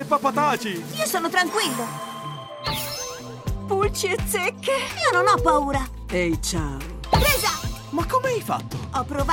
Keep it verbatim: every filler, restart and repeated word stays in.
Papataci! Io sono tranquillo! Pulci e zecche! Io non ho paura! Ehi, ciao! Presa! Ma come hai fatto? Ho provato!